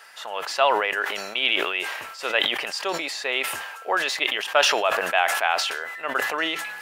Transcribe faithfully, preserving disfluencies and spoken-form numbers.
personal accelerator immediately so that you can still be safe or just get your special weapon back faster. Number three,